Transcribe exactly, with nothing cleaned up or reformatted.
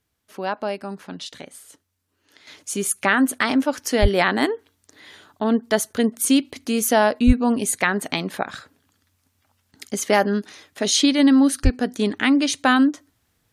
Vorbeugung von Stress. Sie ist ganz einfach zu erlernen und das Prinzip dieser Übung ist ganz einfach. Es werden verschiedene Muskelpartien angespannt